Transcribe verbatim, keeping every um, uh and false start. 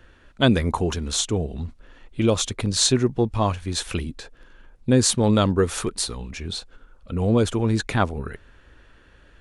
and then caught in a storm, he lost a considerable part of his fleet, no small number of foot soldiers, and almost all his cavalry.